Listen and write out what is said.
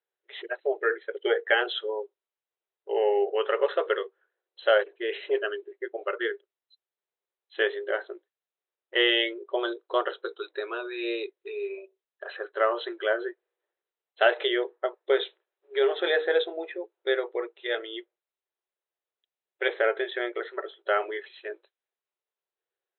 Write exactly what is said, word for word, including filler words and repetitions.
quisieras como priorizar tu descanso o otra cosa, pero sabes que también tienes que compartir. Se siente bastante. En- con, el- con respecto al tema de eh, hacer trabajos en clase, sabes que yo, ah, pues, yo no solía hacer eso mucho, pero porque a mí prestar atención en clase me resultaba muy eficiente.